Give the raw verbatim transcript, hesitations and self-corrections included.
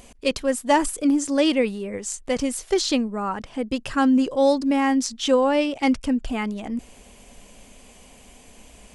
It was thus in his later years that his fishing rod had become the old man's joy and companion.